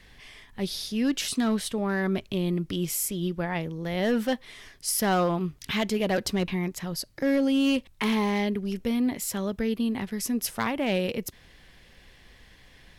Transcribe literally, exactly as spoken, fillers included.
a huge snowstorm in B C where I live, so I had to get out to my parents' house early, and we've been celebrating ever since Friday. It's